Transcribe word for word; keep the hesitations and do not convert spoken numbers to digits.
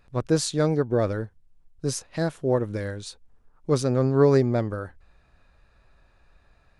But this younger brother, this half-ward of theirs, was an unruly member.